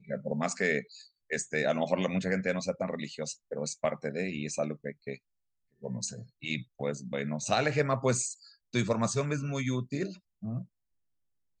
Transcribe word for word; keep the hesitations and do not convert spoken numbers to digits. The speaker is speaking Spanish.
por más que este, a lo mejor la, mucha gente ya no sea tan religiosa, pero es parte de y es algo que hay que, que conocer. Y pues bueno, sale, Gema, pues tu información es muy útil, ¿no?